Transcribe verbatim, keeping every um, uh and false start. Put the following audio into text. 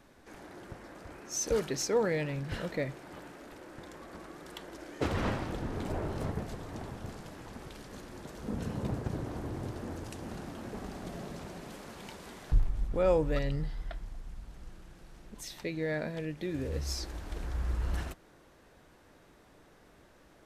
So disorienting. Okay. Well then, let's figure out how to do this.